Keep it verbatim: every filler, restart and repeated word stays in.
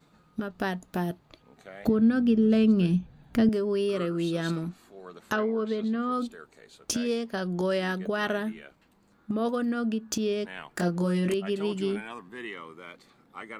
mapatpat kun no gilenge ka giwire wiyamo awobe no tie ka goya gwara mogo no gitie ka goyo rigi rigi